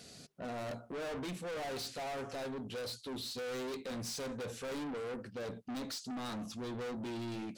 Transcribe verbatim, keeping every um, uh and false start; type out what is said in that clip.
Uh, well, before I start, I would just to say and set the framework that next month we will be